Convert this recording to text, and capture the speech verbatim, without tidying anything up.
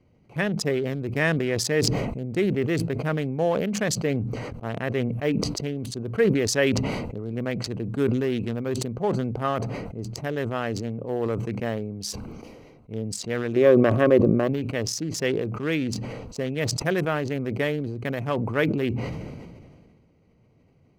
Kante in the Gambia says, indeed, it is becoming more interesting. By adding eight teams to the previous eight, it really makes it a good league, and the most important part is televising all of the games. In Sierra Leone, Mohamed Manika Cisse agrees, saying, yes, televising the games is going to help greatly.